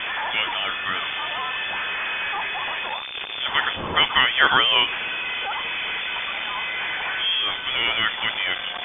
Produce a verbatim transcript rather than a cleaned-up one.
Go across your road.